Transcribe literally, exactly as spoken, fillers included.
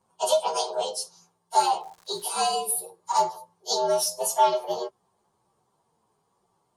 a different language, but because of English, the spread of the